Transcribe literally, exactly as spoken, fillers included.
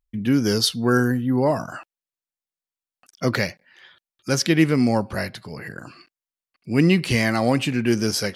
do this where you are. Okay, let's get even more practical here. When you can, I want you to do this exercise.